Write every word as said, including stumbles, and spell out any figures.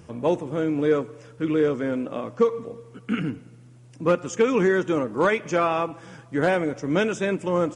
both of whom live who live in uh, Cookeville. But the school here is doing a great job. You're having a tremendous influence